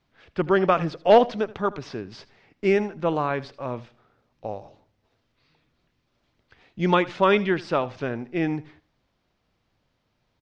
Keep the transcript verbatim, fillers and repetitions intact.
to bring about his ultimate purposes in the lives of all. You might find yourself then in